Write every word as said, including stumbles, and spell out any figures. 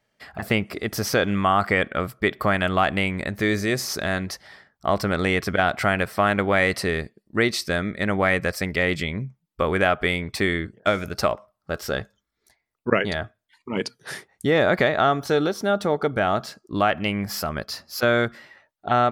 I think it's a certain market of Bitcoin and Lightning enthusiasts, and ultimately it's about trying to find a way to reach them in a way that's engaging, but without being too over the top, let's say. Right. Yeah. Right. Yeah. Okay. Um. So let's now talk about Lightning Summit. So, uh,